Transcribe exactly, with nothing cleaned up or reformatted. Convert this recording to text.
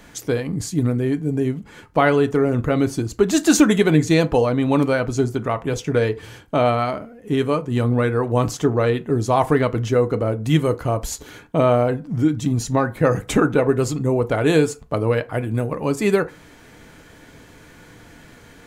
things, you know, and they then they violate their own premises. But just to sort of give an example, I mean, one of the episodes that dropped yesterday, uh, Ava, the young writer, wants to write or is offering up a joke about Diva Cups. Uh, the Jean Smart character, Deborah, doesn't know what that is. By the way, I didn't know what it was either.